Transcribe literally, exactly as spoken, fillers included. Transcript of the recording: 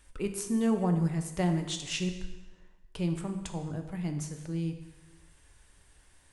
It's no one who has damaged the ship, came from Tom apprehensively.